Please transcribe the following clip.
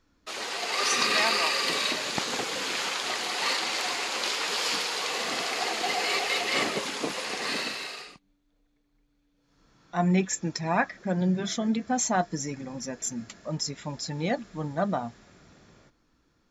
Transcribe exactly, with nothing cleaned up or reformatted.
Am nächsten Tag können wir schon die Passatbesiegelung setzen und sie funktioniert wunderbar.